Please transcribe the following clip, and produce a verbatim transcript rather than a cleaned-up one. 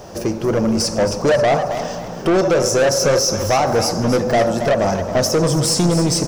Prefeitura Municipal de Cuiabá, todas essas vagas no mercado de trabalho. Nós temos um Cine Municipal